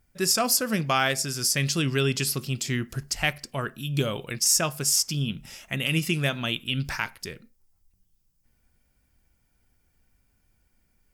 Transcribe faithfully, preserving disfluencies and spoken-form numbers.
The self-serving bias is essentially really just looking to protect our ego and self-esteem and anything that might impact it.